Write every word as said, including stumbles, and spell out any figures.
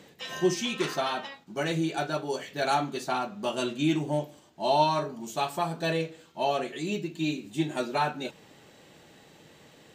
खुशी के साथ, बड़े ही अदब व एहतराम के साथ बगलगीर हों और मुसाफा करें। और ईद की जिन हजरात ने